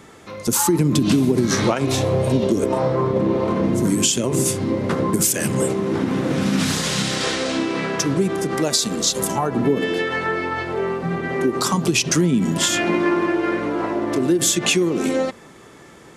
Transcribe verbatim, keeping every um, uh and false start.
the freedom to do what is right and good for yourself, your family, to reap the blessings of hard work, to accomplish dreams, to live securely,